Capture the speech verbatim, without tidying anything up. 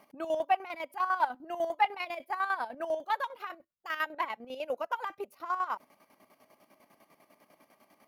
หนูเป็น manager หนูเป็น manager หนูก็ต้องทำตามแบบนี้ หนูก็ต้องรับผิดชอบ